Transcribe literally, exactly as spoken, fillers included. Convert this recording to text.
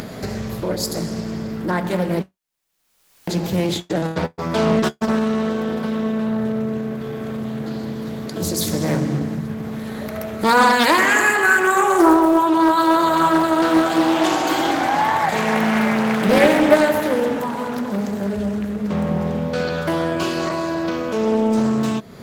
Forced to not get an education. This is for them. I am an old woman, named after one.